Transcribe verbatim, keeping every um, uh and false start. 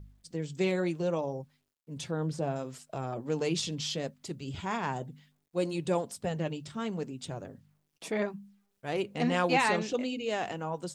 there's very little in terms of uh, relationship to be had when you don't spend any time with each other. True. Right. And, and now with yeah, social and, media and all the